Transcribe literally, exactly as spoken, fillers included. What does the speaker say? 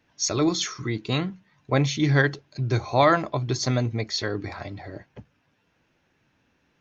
Sally was shrieking when she heard the horn of the cement mixer behind her.